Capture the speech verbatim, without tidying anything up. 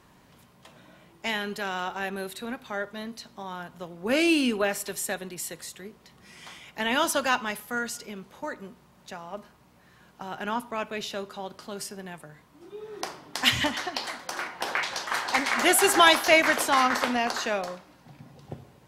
And uh, I moved to an apartment on the way west of seventy-sixth Street. And I also got my first important job, uh, an off-Broadway show called Closer Than Ever. And this is my favorite song from that show.